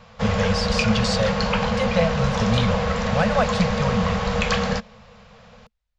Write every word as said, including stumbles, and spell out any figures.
the basis and just say, did that move the needle? Why do I keep doing that?